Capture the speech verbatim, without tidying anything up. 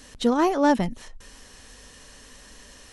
July eleventh.